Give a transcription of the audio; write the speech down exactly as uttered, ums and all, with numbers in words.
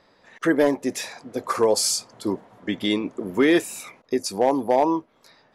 prevented the cross to begin with. It's one one.